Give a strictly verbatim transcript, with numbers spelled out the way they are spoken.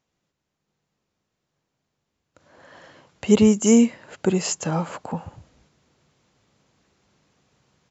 перейди в приставку